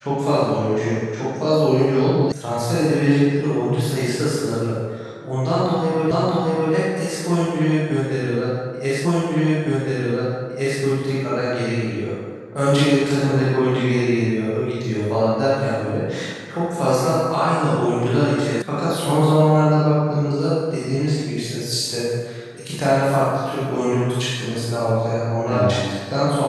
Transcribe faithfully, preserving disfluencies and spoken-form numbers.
Çok fazla oyuncu yok. Çok fazla oyuncu olmadı. Transfer edebilecekleri oyuncu sayısı da sınırlı. Ondan dolayı böyle, ondan dolayı böyle eski oyuncuyu gönderiyorlar. Eski oyuncuyu gönderiyorlar. Eski oyuncu tekrardan geri geliyor. Önceki takımdaki oyuncu geri geliyor, o gidiyor falan derken böyle çok fazla aynı oyuncular için. Fakat son zamanlarda baktığımızda dediğimiz gibi işte, işte iki tane farklı Türk oyuncu çıktı mesela ortaya. Onlar çıktıktan sonra